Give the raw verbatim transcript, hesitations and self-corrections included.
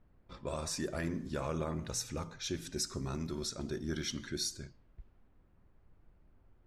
war sie ein Jahr lang das Flaggschiff des Kommandos an der irischen Küste.